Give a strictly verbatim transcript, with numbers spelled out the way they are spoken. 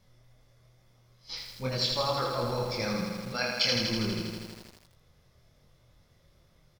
When his father awoke him, Lev came blue.